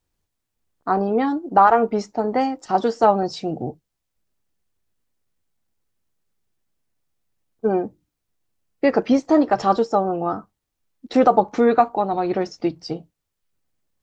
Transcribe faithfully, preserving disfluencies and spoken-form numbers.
아니면 나랑 비슷한데 자주 싸우는 친구. 응. 그러니까 비슷하니까 자주 싸우는 거야. 둘 다 막 불 같거나 막 이럴 수도 있지.